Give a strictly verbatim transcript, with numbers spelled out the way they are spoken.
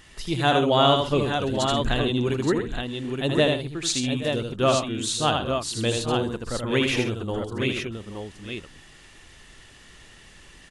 He had a wild hope that his companion would agree, and then he perceived that the doctor's silence meant only the preparation of an ultimatum.